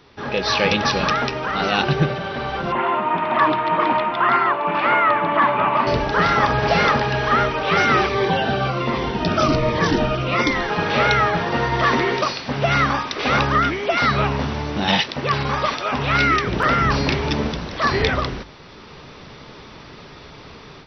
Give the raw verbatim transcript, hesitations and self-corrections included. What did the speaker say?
Go straight into it, like that.